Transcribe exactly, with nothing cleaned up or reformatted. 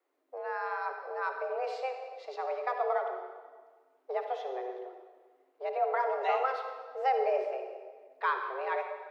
να, να απειλήσει συσσαγωγικά τον πρώτο. Γι' αυτό συμβαίνει αυτό. Γιατί ο Μπράντον Τόμας δεν πείθει κάποιον.